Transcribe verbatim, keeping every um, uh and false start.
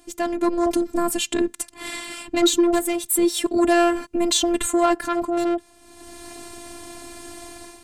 sich dann über Mund und Nase stülpt. Menschen über sechzig oder Menschen mit Vorerkrankungen